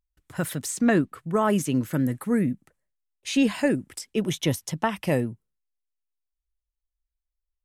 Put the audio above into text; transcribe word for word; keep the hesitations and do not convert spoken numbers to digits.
puff of smoke rising from the group. She hoped it was just tobacco.